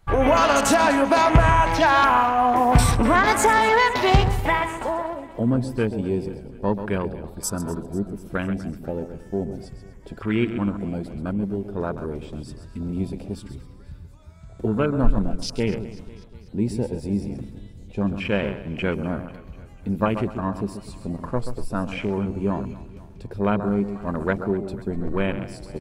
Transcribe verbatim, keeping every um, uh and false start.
Wanna tell you about my town. Wanna tell you a big fat story. Almost thirty years ago, Bob Geldof assembled a group of friends and fellow performers to create one of the most memorable collaborations in music history. Although not on that scale, Lisa Azizian, John Shea and Joe Merrick invited artists from across the South Shore and beyond to collaborate on a record to bring awareness to the